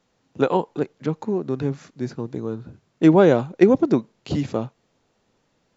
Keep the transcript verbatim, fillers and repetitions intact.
like all like Jocko don't have this kind of thing one eh why ah eh what happen to Keith ah